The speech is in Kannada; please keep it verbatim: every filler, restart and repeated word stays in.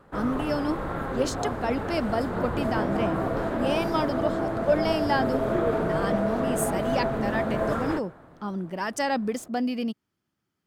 ಅಂಗ್ಡಿಯೋನು ಎಷ್ಟ್ ಕಳಪೆ ಬಲ್ಬ್ ಕೊಟ್ಟಿದ್ದ ಅಂದ್ರೆ ಏನ್ ಮಾಡುದ್ರೂ ಹತ್ಕೊಳ್ಲೇ ಇಲ್ಲ ಅದು. ನಾನ್ ಹೋಗಿ ಸರಿಯಾಗ್ ತರಾಟೆ ತಗೊಂಡು ಅವ್ನ್ ಗ್ರಾಚಾರ ಬಿಡ್ಸ್ ಬಂದಿದೀನಿ.